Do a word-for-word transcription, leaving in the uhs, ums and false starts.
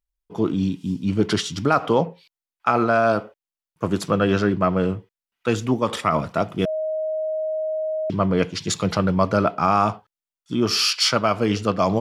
i, i, i wyczyścić blatu, ale powiedzmy, no jeżeli mamy, to jest długotrwałe, tak? Więc mamy jakiś nieskończony model, a już trzeba wyjść do domu,